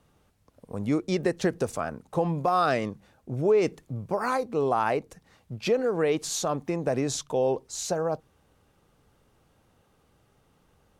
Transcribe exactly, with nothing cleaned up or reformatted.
when you eat the tryptophan, combined with bright light, generates something that is called serotonin.